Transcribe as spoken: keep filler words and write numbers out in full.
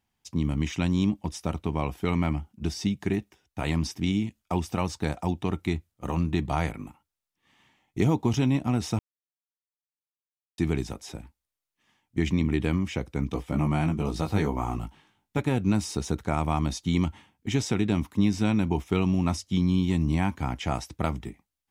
S tím myšlením odstartoval filmem The Secret, tajemství, australské autorky Rhondy Byrne. Jeho kořeny ale sahají civilizace. Běžným lidem však tento fenomén byl zatajován. Také dnes se setkáváme s tím, že se lidem v knize nebo filmu nastíní jen nějaká část pravdy.